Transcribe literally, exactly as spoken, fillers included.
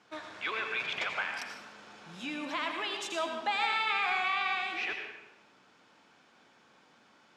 You have reached your bank. You have reached your bank. Ship